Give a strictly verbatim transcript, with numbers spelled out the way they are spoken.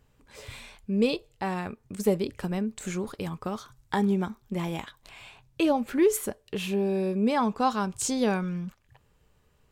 Mais euh, vous avez quand même toujours et encore un humain derrière. Et en plus, je mets encore un petit, euh,